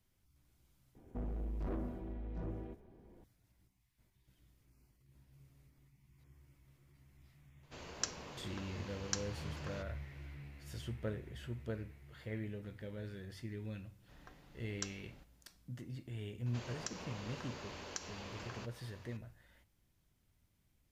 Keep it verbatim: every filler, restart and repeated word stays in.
Sí, la verdad eso está está súper súper heavy lo que acabas de decir. Y bueno, eh, de- eh, me parece que en México, eh, de que topaste ese tema,